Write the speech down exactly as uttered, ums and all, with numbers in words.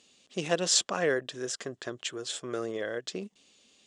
He had aspired to this contemptuous familiarity.